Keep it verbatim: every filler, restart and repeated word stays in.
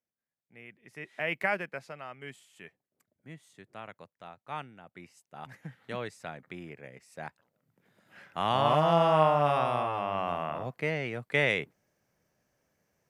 Niin se, ei käytetä sanaa myssy. Myssy tarkoittaa kannabista joissain piireissä. Aa, okei, okei.